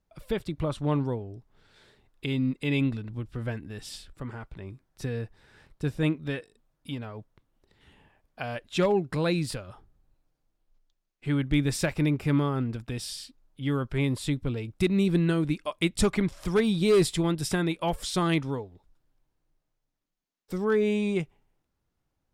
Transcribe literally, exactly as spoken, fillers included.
a fifty plus one rule in in England would prevent this from happening. To to think that, you know, uh, Joel Glazer, who would be the second in command of this European Super League, didn't even know the... It took him three years to understand the offside rule. Three